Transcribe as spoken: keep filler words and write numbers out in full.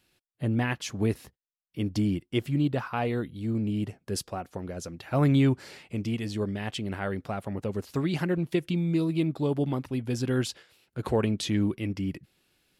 and match with Indeed. If you need to hire, you need this platform, guys. I'm telling you, Indeed is your matching and hiring platform with over three hundred fifty million global monthly visitors, according to Indeed.